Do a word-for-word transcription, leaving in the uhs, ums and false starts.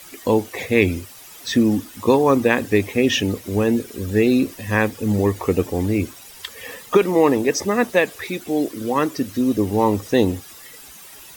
okay to go on that vacation when they have a more critical need. Good morning. It's not that people want to do the wrong thing.